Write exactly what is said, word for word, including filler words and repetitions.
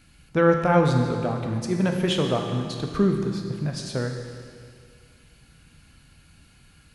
There are thousands of documents, even official documents, to prove this if necessary.